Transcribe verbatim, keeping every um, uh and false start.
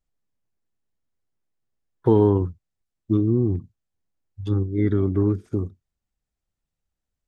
Pô, sim, dinheiro, luxo.